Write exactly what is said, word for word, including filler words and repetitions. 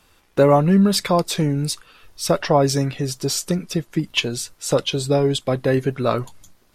There are numerous cartoons satirizing his distinctive features, such as those by David Low.